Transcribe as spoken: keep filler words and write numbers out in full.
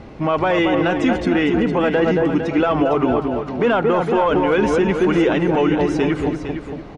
Mabaye Natif Touré ni Bagadaji dugutigila mɔgɔ don bena dɔ fɔ Noël selifoli ani Maulidi selifu